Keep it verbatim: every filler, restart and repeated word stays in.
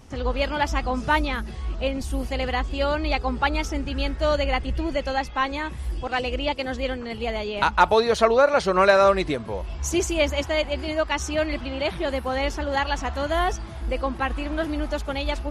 El Gobierno las acompaña en su celebración y acompaña el sentimiento de gratitud de toda España por la alegría que nos dieron en el día de ayer. ¿Ha, ha podido saludarlas o no le ha dado ni tiempo? Sí, sí, es, he tenido ocasión, el privilegio de poder saludarlas a todas, de compartir unos minutos con ellas